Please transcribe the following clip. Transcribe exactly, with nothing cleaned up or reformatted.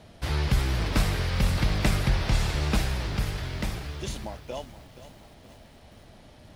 This is Mark Belmont.